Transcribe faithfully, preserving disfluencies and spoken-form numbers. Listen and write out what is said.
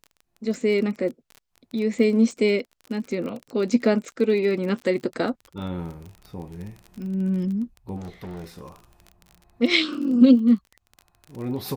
女性なんか優先にして、なんていうの、こう時間作るようになったりとか。うん、そうね。うん。ごもっともですわ。俺のそ